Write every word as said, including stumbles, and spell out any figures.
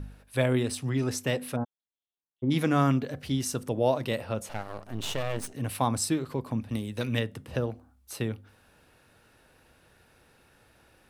various real estate firms. He even owned a piece of the Watergate Hotel and shares in a pharmaceutical company that made the pill too.